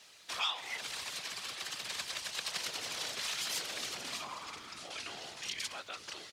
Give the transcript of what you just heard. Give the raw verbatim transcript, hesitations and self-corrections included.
Bueno, y me matan tú.